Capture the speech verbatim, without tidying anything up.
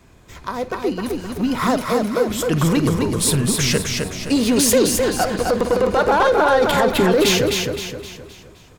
I believe we have a most agreeable solution. You see, by my calculation,